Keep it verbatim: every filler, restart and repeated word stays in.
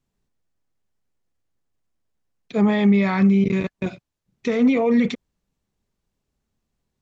تمام يعني. تاني قول لي.